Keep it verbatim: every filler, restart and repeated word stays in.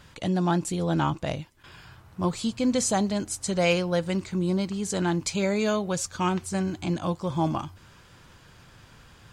and the Munsee Lenape. Mohican descendants today live in communities in Ontario, Wisconsin, and Oklahoma.